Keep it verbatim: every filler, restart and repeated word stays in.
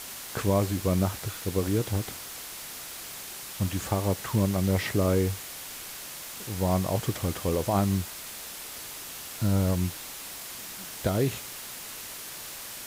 quasi über Nacht repariert hat. Und die Fahrradtouren an der Schlei waren auch total toll. Auf einem ähm, Deich